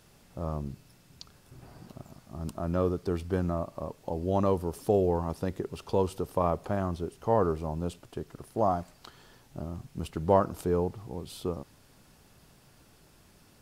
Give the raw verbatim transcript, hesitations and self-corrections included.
Um, I, I know that there's been a, a, a one over four. I think it was close to five pounds at Carter's on this particular fly. Uh, Mister Bartonfield was uh,